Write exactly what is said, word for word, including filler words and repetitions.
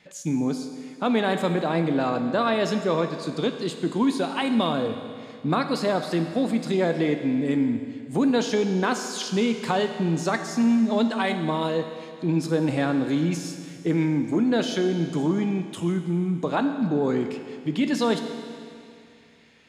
muss, haben ihn einfach mit eingeladen. Daher sind wir heute zu dritt. Ich begrüße einmal Markus Herbst, den Profi-Triathleten im wunderschönen, nass, schneekalten Sachsen, und einmal unseren Herrn Ries im wunderschönen, grün, trüben Brandenburg. Wie geht es euch?